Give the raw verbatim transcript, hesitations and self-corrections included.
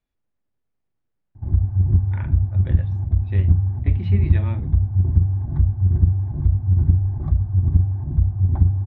Ha, belirsin. Şey, peki şey diyeceğim abi.